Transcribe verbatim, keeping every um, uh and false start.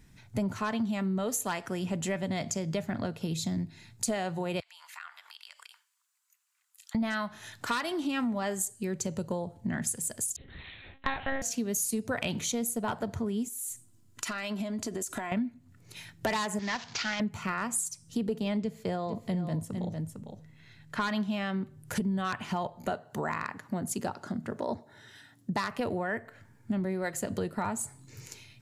then Cottingham most likely had driven it to a different location to avoid it being found immediately. Now, Cottingham was your typical narcissist. At first, he was super anxious about the police tying him to this crime. But as enough time passed, he began to feel, to feel invincible. invincible. Cottingham could not help but brag once he got comfortable. Back at work, remember he works at Blue Cross?